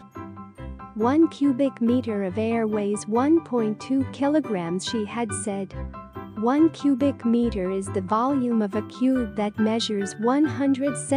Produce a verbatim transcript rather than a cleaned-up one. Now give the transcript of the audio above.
One cubic meter of air weighs one point two kilograms, she had said. One cubic meter is the volume of a cube that measures one hundred